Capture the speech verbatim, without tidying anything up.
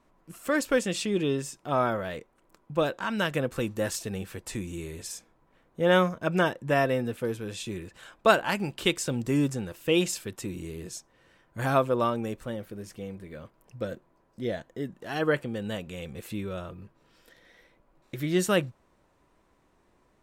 first-person shooters are all right, but I'm not going to play Destiny for two years. You know, I'm not that into first-person shooters. But I can kick some dudes in the face for two years, or however long they plan for this game to go. But, yeah, it, I recommend that game if you, um, if you just like